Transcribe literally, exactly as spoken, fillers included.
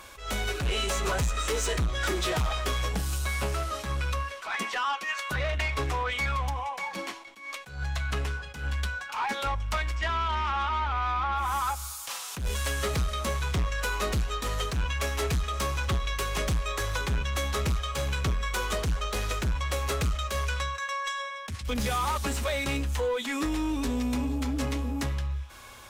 Please must visit Punjab. Punjab is waiting for you. I love Punjab. Punjab is waiting for you.